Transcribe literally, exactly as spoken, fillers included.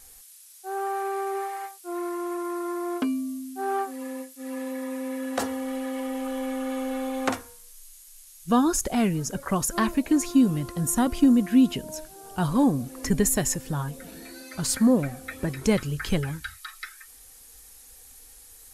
Vast areas across Africa's humid and subhumid regions are home to the tsetse fly, a small but deadly killer.